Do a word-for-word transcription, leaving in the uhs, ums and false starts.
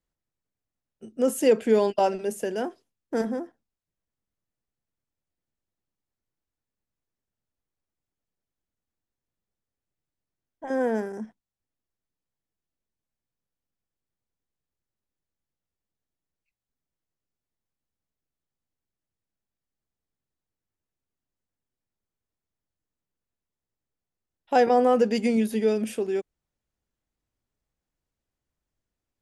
Nasıl yapıyor onlar mesela? Hı hı. Ha. Hayvanlar da bir gün yüzü görmüş oluyor.